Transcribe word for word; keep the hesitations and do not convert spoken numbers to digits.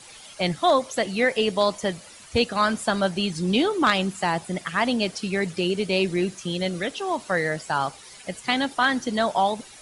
in hopes that you're able to take on some of these new mindsets and adding it to your day-to-day routine and ritual for yourself. It's kind of fun to know all